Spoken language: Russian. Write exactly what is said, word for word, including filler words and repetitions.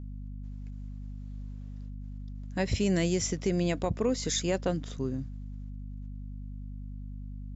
афина если ты меня попросишь я танцую